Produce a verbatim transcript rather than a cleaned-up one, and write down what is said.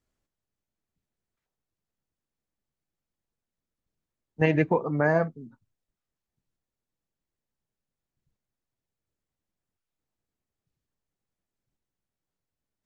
नहीं देखो मैं,